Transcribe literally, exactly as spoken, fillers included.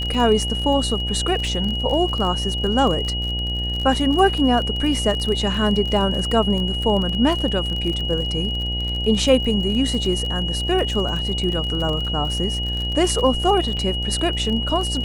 carries the force of prescription for all classes below it, but in working out the precepts which are handed down as governing the form and method of reputability, in shaping the usages and the spiritual attitude of the lower classes, this authoritative prescription constantly